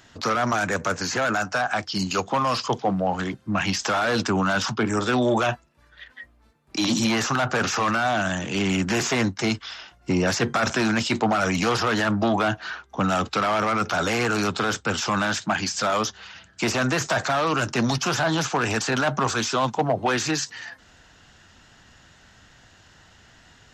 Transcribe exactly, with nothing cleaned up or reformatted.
Doctora María Patricia Balanta, a quien yo conozco como magistrada del Tribunal Superior de Buga, y, y es una persona eh, decente, eh, hace parte de un equipo maravilloso allá en Buga, con la doctora Bárbara Talero y otras personas, magistrados, que se han destacado durante muchos años por ejercer la profesión como jueces